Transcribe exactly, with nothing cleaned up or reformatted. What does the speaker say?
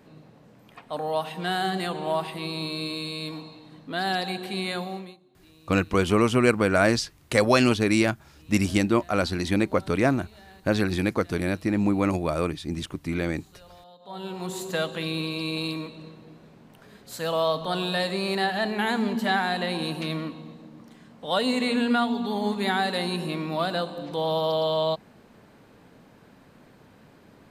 Con el profesor Osorio Arbeláez, qué bueno sería dirigiendo a la selección ecuatoriana. La selección ecuatoriana tiene muy buenos jugadores, indiscutiblemente.